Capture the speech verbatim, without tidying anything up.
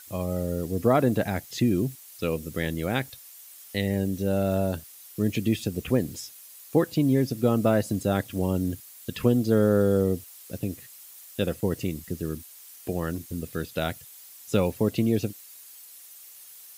are we're brought into Act Two, so of the brand new act, and uh, we're introduced to the twins. Fourteen years have gone by since Act One. The twins are, I think, yeah, they're fourteen because they were born in the first act. So fourteen years have